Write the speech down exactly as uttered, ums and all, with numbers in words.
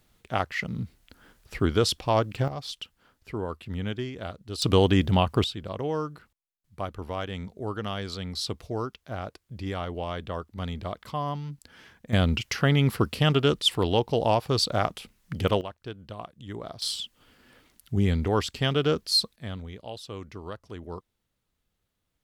action through this podcast, through our community at disability democracy dot org, by providing organizing support at D I Y dark money dot com, and training for candidates for local office at get elected dot U S. We endorse candidates, and we also directly work